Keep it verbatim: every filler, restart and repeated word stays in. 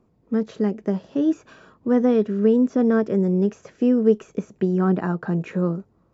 Much like the haze, whether it rains or not in the next few weeks is beyond our control.